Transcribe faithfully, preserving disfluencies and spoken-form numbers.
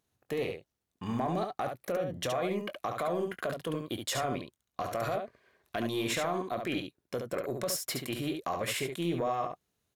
ते मम अत्र जॉइंट अकाउंट कर्तुम् इच्छामि, अतः अन्येषाम् अपि तत्र उपस्थितिः आवश्यकी वा?